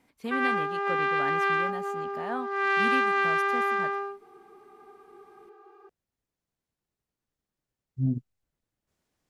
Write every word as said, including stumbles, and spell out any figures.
재미난 얘기거리도 많이 준비해놨으니까요. 미리부터 스트레스 받 음.